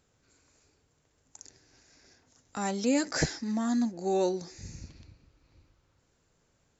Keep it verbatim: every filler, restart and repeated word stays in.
олег монгол